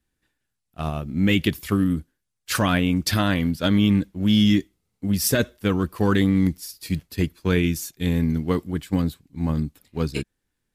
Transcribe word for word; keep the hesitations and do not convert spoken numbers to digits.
uh, make it through trying times. I mean, we we set the recordings to take place in what? Which one's month was it?